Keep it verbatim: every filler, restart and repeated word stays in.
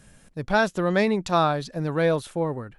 They passed the remaining ties and the rails forward.